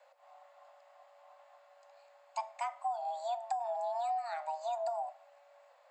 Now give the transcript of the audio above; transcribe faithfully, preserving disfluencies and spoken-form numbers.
Так какую еду? Мне не надо еду.